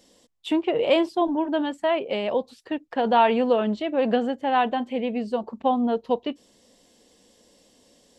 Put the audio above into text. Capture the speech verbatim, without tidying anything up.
Çünkü en son burada mesela e, otuz kırk kadar yıl önce böyle gazetelerden televizyon kuponla toplayıp